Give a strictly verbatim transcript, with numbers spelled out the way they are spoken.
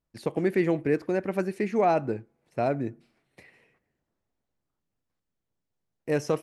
Ele só come feijão preto quando é pra fazer feijoada, sabe? É só